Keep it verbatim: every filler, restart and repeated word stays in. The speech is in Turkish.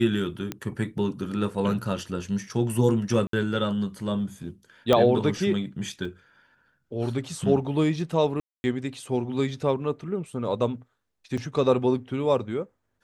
geliyordu. Köpek balıklarıyla falan karşılaşmış. Çok zor mücadeleler anlatılan bir film. Ya Benim de hoşuma oradaki gitmişti. oradaki Hı. sorgulayıcı tavrı, gemideki sorgulayıcı tavrını hatırlıyor musun? Hani adam işte şu kadar balık türü var diyor.